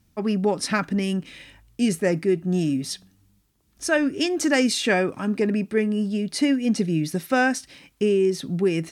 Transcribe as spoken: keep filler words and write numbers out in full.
Are we what's happening? Is there good news? So in today's show, I'm going to be bringing you two interviews. The first is with